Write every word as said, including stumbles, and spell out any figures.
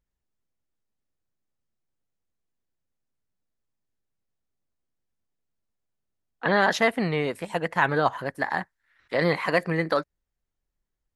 انا شايف ان في حاجات هعملها وحاجات لا. يعني الحاجات من اللي انت